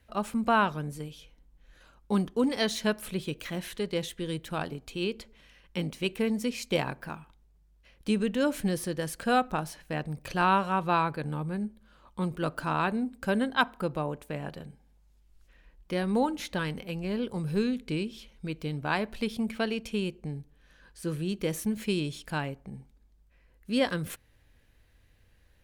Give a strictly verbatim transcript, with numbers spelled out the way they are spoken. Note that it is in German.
offenbaren sich und unerschöpfliche Kräfte der Spiritualität entwickeln sich stärker. Die Bedürfnisse des Körpers werden klarer wahrgenommen und Blockaden können abgebaut werden. Der Mondsteinengel umhüllt dich mit den weiblichen Qualitäten sowie dessen Fähigkeiten. Wir empfangen